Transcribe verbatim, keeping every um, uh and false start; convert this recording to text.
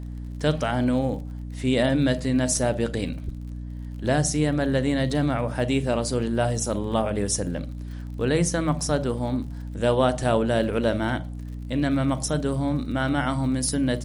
تطعن في أئمتنا السابقين، لا سيما الذين جمعوا حديث رسول الله صلى الله عليه وسلم، وليس مقصدهم ذوات هؤلاء العلماء، إنما مقصدهم ما معهم من سنة